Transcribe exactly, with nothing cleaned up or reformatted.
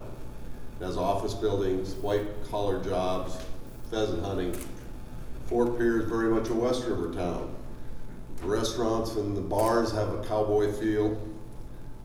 It has office buildings, white-collar jobs, pheasant hunting. Fort Pierre is very much a West River town. The restaurants and the bars have a cowboy feel.